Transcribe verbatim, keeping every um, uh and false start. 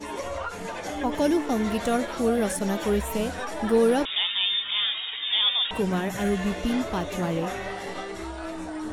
সকলো সংগীতৰ সুৰ ৰচনা কৰিছে গৌৰৱ কুমাৰ আৰু বিপিন পাটৱাৰে।